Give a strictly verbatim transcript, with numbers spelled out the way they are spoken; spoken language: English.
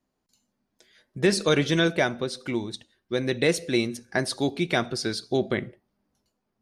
This original campus closed when the Des Plaines and Skokie campuses opened.